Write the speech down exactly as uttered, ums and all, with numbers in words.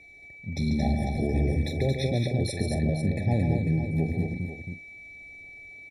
Die nach Polen und Deutschland ausgewanderten Kalmücken wurden